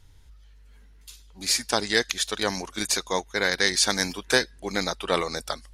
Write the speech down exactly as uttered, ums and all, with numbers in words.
Bisitariek historian murgiltzeko aukera ere izanen dute gune natural honetan.